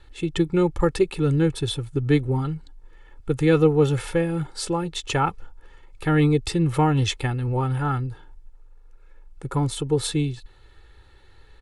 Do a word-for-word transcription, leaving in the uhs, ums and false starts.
She took no particular notice of the big one, but the other was a fair, slight chap, carrying a tin varnish can in one hand. The constable ceased.